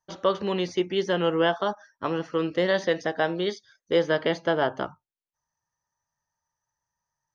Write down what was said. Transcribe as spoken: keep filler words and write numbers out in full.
Els pocs municipis de Noruega amb la frontera sense canvis des d'aquesta data.